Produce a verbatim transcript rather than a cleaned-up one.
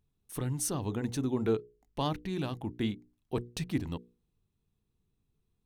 Friends അവഗണിച്ചതുകൊണ്ട് പാർട്ടിയിൽ ആ കുട്ടി ഒറ്റയ്ക്കിരുന്നു.